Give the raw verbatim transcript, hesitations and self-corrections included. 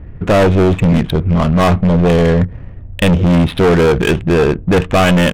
Sympathizers, he meets with non-Mothma there, and he sort of is the defiant